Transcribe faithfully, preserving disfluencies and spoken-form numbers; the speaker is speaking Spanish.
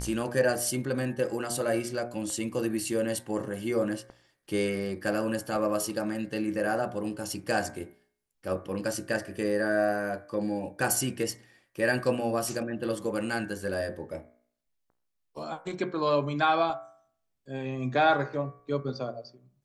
sino que era simplemente una sola isla con cinco divisiones por regiones, que cada una estaba básicamente liderada por un cacicazgue, ca- por un cacicazgue que era como caciques, que eran como básicamente los gobernantes de la época. Aquel que predominaba eh, en cada región. Quiero pensar así.